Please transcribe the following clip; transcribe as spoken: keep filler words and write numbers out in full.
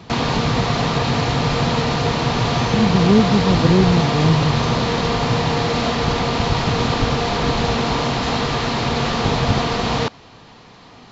Медведи во время войны.